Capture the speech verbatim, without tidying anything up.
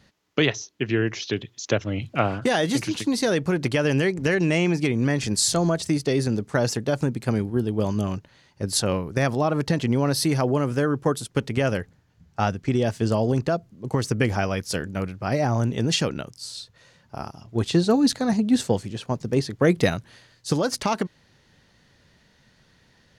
but yes, if you're interested, it's definitely uh, yeah. It's just interesting to see how they put it together, and their their name is getting mentioned so much these days in the press. They're definitely becoming really well known, and so they have a lot of attention. You want to see how one of their reports is put together? Uh, the P D F is all linked up. Of course, the big highlights are noted by Alan in the show notes, uh, which is always kind of useful if you just want the basic breakdown. So let's talk about.